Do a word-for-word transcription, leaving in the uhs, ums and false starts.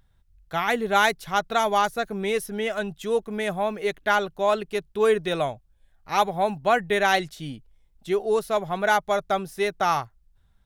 काल्हि राति छात्रावासक मेसमे अनचोकमे हम एकटा कलकेँ तोड़ि देलहुँ, आब हम बड़ डेरायल छी जे ओ सब हमरा पर तमसेताह।